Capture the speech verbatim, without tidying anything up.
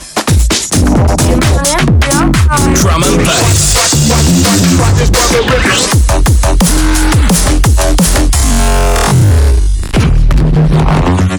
Drum and bass.